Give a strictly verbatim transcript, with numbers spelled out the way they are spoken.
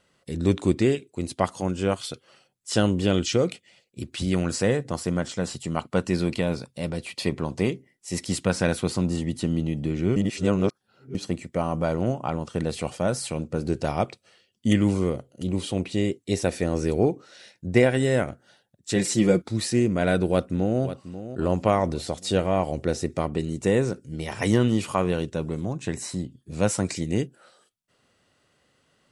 Et de l'autre côté, Queen's Park Rangers tient bien le choc. Et puis, on le sait, dans ces matchs-là, si tu marques pas tes occasions, eh ben, tu te fais planter. C'est ce qui se passe à la soixante-dix-huitième minute de jeu. Il finit, on juste récupère un ballon à l'entrée de la surface sur une passe de Tarapt. Il ouvre, il ouvre son pied et ça fait un zéro. Derrière, Chelsea va pousser maladroitement. Lampard sortira remplacé par Benitez, mais rien n'y fera véritablement. Chelsea va s'incliner.